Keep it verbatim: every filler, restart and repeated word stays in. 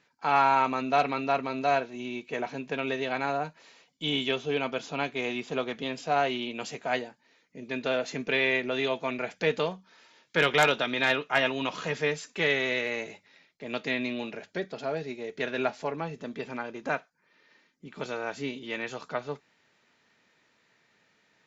a mandar, mandar, mandar y que la gente no le diga nada. Y yo soy una persona que dice lo que piensa y no se calla. Intento, siempre lo digo con respeto, pero claro, también hay, hay algunos jefes que, que no tienen ningún respeto, ¿sabes? Y que pierden las formas y te empiezan a gritar y cosas así. Y en esos casos